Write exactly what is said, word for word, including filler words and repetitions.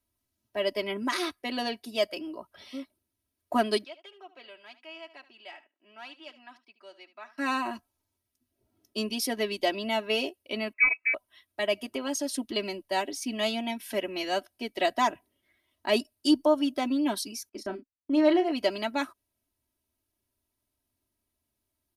para tener más pelo del que ya tengo. Cuando ya tengo pelo, no hay caída capilar, no hay diagnóstico de baja indicios de vitamina B en el cuerpo, ¿para qué te vas a suplementar si no hay una enfermedad que tratar? Hay hipovitaminosis, que son niveles de vitaminas bajos.